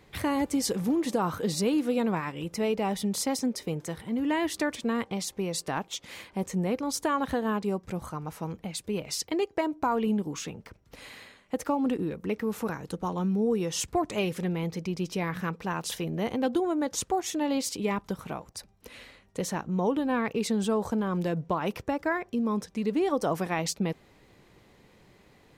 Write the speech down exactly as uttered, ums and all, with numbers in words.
Het is woensdag zeven januari tweeduizend zesentwintig en u luistert naar S B S Dutch, het Nederlandstalige radioprogramma van S B S. En ik ben Paulien Roesink. Het komende uur blikken we vooruit op alle mooie sportevenementen die dit jaar gaan plaatsvinden. En dat doen we met sportjournalist Jaap de Groot. Tessa Molenaar is een zogenaamde bikepacker, iemand die de wereld over reist met